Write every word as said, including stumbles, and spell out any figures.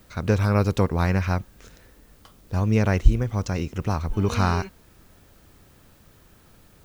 ครับเดี๋ยวทางเราจะจดไว้นะครับแล้วมีอะไรที่ไม่พอใจอีกหรือเปล่าครับคุณลูกค้า